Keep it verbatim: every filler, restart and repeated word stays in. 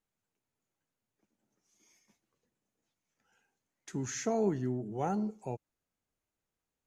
To show you one of